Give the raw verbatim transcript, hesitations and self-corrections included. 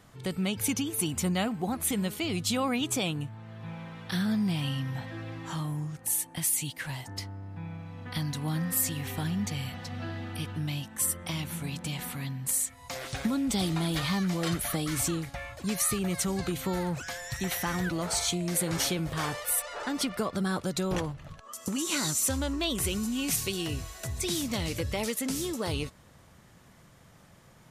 that makes it easy to know what's in the food you're eating. Our name holds a secret, and once you find it, it makes every difference. Monday mayhem won't faze you. You've seen it all before. You've found lost shoes and shin pads, and you've got them out the door. We have some amazing news for you. Do you know that there is a new way of